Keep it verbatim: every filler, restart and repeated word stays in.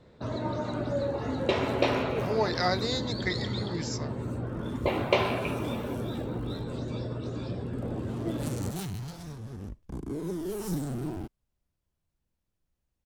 Ой, Олейника и Льюиса.